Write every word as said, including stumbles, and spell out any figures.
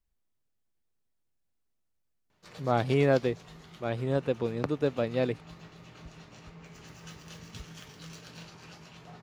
Imagínate, imagínate poniéndote pañales.